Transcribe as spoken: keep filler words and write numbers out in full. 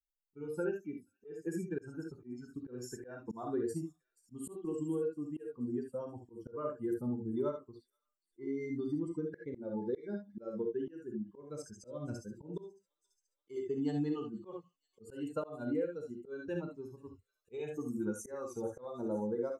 Pero sabes que es, es interesante esto que dices tú, que a veces se quedan tomando y así. Nosotros uno de estos días, cuando ya estábamos por cerrar, que ya estábamos medio hartos, eh, nos dimos cuenta que en la bodega, las botellas de licor, las que estaban hasta el fondo, eh, tenían menos licor. O sea, ahí estaban abiertas y todo el tema. Entonces nosotros, estos desgraciados se bajaban a la bodega